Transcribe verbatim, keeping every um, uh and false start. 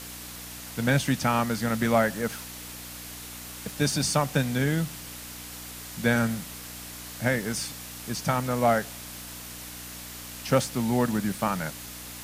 the ministry time is going to be like, if if this is something new, then hey, it's it's time to like trust the Lord with your finance.